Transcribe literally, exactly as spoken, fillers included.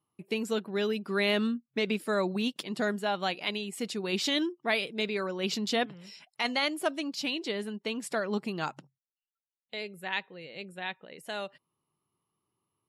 things look really grim, maybe for a week in terms of like any situation, right? Maybe a relationship. Mm-hmm. And then something changes and things start looking up. Exactly. Exactly. So